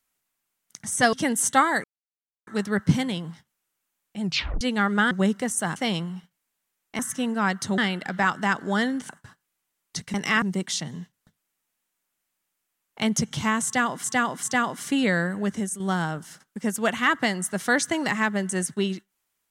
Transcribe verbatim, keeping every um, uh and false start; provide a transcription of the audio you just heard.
So we can start with repenting and changing our mind, wake us up, thing, asking God to mind about that one to conviction and to cast out, out, out fear with his love. Because what happens, the first thing that happens is we